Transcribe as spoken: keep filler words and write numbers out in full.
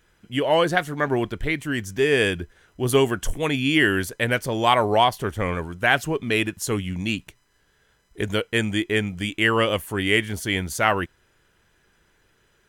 You always have to remember what the Patriots did was over twenty years, and that's a lot of roster turnover. That's what made it so unique in the in the in the era of free agency and salary.